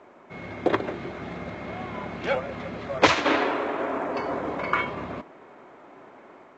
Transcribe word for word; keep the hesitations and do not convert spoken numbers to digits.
Yep.